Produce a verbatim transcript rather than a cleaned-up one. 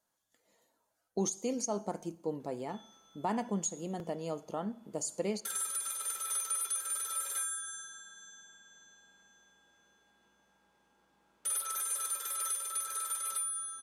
Hostils al partit pompeià, van aconseguir mantenir el tron després